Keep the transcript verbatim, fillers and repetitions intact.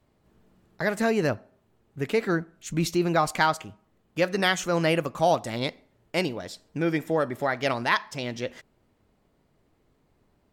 I got to tell you, though, the kicker should be Stephen Gostkowski. Give the Nashville native a call, dang it. Anyways, moving forward before I get on that tangent,